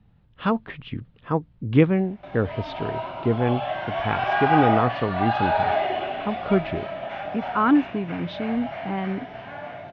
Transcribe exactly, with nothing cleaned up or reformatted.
How could you, how, given your history, given the past, given the not so recent past, how could you? It's honestly wrenching, and